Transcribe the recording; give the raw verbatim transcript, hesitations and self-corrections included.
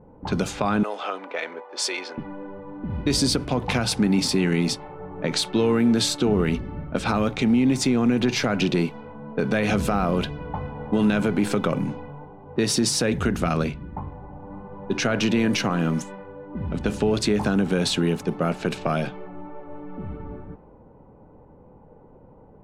to the final home game of the season. This is a podcast mini-series exploring the story of how a community honoured a tragedy that they have vowed will never be forgotten. This is Sacred Valley, the tragedy and triumph of the fortieth anniversary of the Bradford Fire.